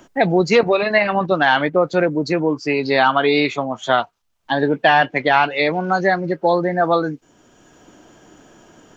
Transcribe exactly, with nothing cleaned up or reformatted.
হ্যাঁ, বুঝিয়ে বলে না এমন তো না, আমি তো হচ্ছে ওরে বুঝিয়ে বলছি যে আমার এই সমস্যা, আমি তো টায়ার থেকে। আর এমন না যে আমি যে কল দিই না, বলে